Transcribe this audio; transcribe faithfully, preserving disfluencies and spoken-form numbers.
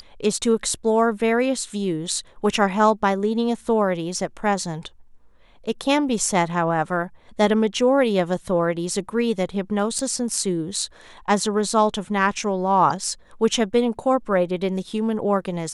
is to explore various views which are held by leading authorities at present. It can be said, however, that a majority of authorities agree that hypnosis ensues as a result of natural laws which have been incorporated in the human organism